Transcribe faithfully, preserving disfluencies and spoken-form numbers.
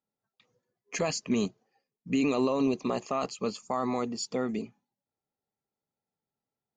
Trust me, being alone with my thoughts was far more disturbing.